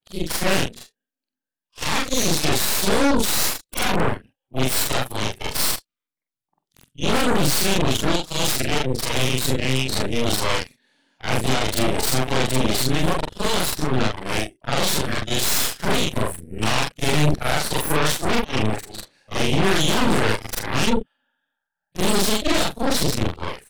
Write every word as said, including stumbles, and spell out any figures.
He couldn't. Hockey is just so stubborn with stuff like this. You remember when Steve was real close to getting to eighty-two innings, and he was like, I've got to do this, I've got to do this. And then the playoffs threw up, right? I also had this streak of not getting past the first breaking, which was a year younger at the time. And he was like, yeah, of course he's going to play.